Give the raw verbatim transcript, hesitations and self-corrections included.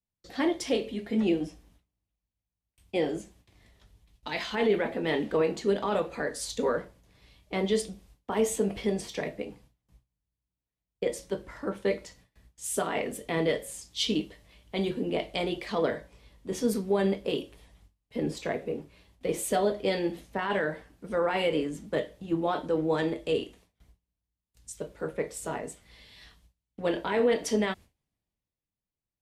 kind of tape you can use is, I highly recommend going to an auto parts store and just buy some pinstriping. It's the perfect size and it's cheap and you can get any color. This is one eighth pinstriping. They sell it in fatter varieties, but you want the one eighth. It's the perfect size. When I went to now